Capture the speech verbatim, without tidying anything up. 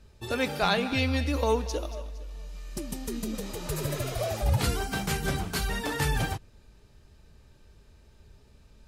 तमे काईके एमिति होउछ